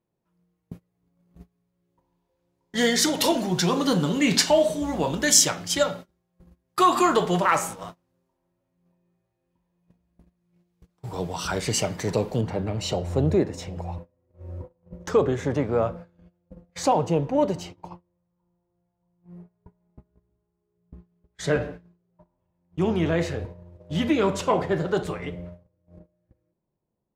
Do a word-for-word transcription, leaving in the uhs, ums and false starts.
忍受痛苦折磨的能力超乎我们的想象，个个都不怕死。不过我还是想知道共产党小分队的情况，特别是这个邵建波的情况。审，由你来审，一定要撬开他的嘴。